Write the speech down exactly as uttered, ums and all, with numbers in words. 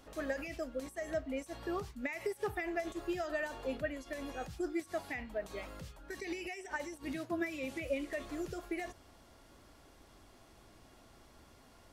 आपको लगे तो वही साइज आप ले सकते हो। मैं तो इसका फैन बन चुकी हूँ, अगर आप एक बार यूज करेंगे तो आप खुद भी इसका फैन बन जाएंगे। तो चलिए गाइज, आज इस वीडियो को मैं यहीं पे एंड करती हूँ। तो फिर